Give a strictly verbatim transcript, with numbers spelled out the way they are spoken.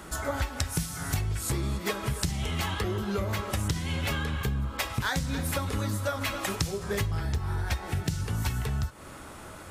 I need some wisdom to open my eyes.